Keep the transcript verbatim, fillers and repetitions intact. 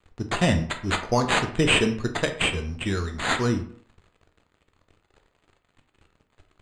The tent was quite sufficient protection during sleep.